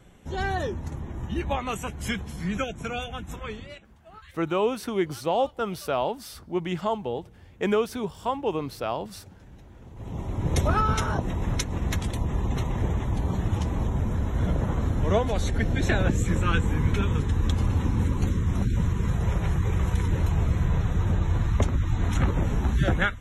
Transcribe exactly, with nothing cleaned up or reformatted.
For those who exalt themselves will be humbled, and those who humble themselves